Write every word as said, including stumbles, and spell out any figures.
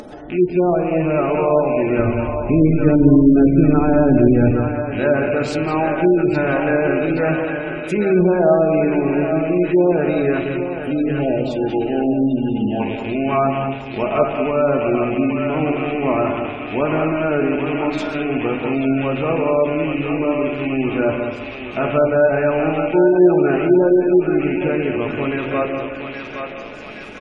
لسعيها راضية في جنة عالية لا تسمع فيها لاغية فيها عين جارية فيها سرر مرفوعة وأكواب موضوعة ونمارق مصفوفة وزرابي مبثوثة أفلا ينظرون إلى الإبل كيف خلقت